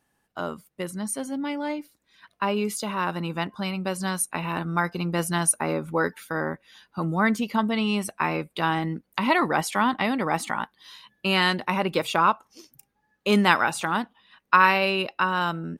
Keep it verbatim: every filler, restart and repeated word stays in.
of businesses in my life. I used to have an event planning business. I had a marketing business. I have worked for home warranty companies. I've done, I had a restaurant. I owned a restaurant and I had a gift shop in that restaurant. I um,